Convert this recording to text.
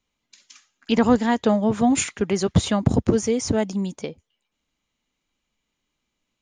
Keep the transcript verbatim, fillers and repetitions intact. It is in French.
Il regrette en revanche que les options proposées soient limitées.